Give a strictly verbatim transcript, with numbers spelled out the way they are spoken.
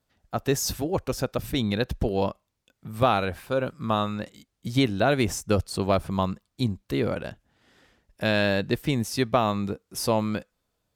att det är svårt att sätta fingret på varför man gillar viss döds och varför man inte gör det. Eh, det finns ju band som